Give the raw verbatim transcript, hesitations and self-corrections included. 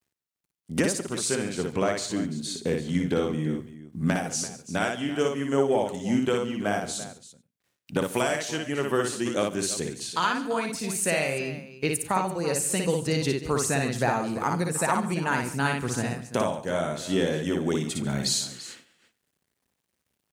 Guess the percentage of black students at U W Madison. Not U W Milwaukee, U W Madison. The flagship university of this state. I'm going to say it's probably a single-digit percentage value. I'm going to say, I'm going to be nice, nine percent. Oh, gosh, yeah, you're way too nice.